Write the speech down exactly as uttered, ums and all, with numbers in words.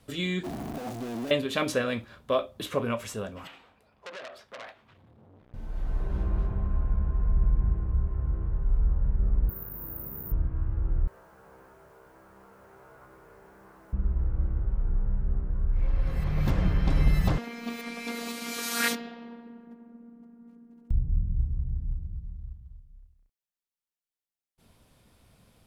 review of the lens which I'm selling, but it's probably not for sale anymore. Hope it helps. Bye-bye.